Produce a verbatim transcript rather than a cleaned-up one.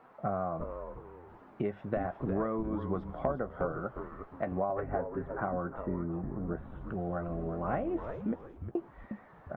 um, if that rose was part of her, and Wally has this power to restore life, maybe?